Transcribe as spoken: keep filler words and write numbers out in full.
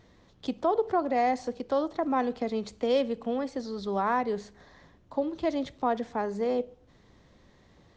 Que todo o progresso, que todo o trabalho que a gente teve com esses usuários, como que a gente pode fazer